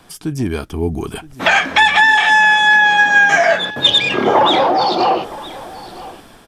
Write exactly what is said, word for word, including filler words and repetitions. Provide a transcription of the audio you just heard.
девяносто девятого года.